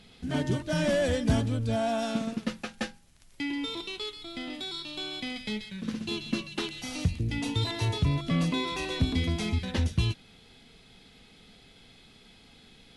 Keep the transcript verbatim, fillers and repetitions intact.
Najuta eh najuta.